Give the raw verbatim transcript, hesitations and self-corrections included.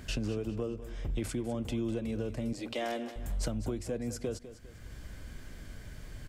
available. If you want to use any other things, you can. Some quick settings.